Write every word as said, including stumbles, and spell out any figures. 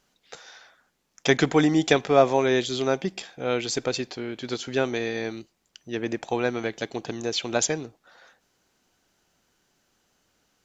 Quelques polémiques un peu avant les Jeux Olympiques. Euh, je ne sais pas si te- tu te souviens, mais euh, il y avait des problèmes avec la contamination de la Seine.